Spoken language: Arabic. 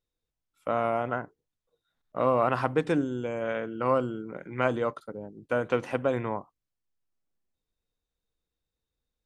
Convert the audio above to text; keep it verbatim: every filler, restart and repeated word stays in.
فانا اه انا حبيت ال- اللي هو المقلي اكتر يعني. انت انت بتحب انهي نوع؟